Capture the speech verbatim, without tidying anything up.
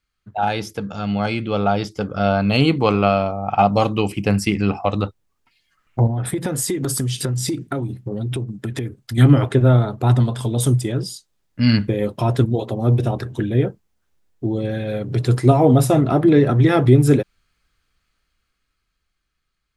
انت عايز تبقى معيد ولا عايز تبقى نايب ولا برضه في تنسيق للحوار ده؟ هو في تنسيق بس مش تنسيق قوي. هو انتوا بتتجمعوا كده بعد ما تخلصوا امتياز امم. في قاعة المؤتمرات بتاعة الكلية، وبتطلعوا مثلا قبل قبلها بينزل